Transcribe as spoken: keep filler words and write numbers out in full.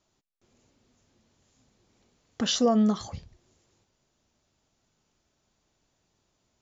пошла нахуй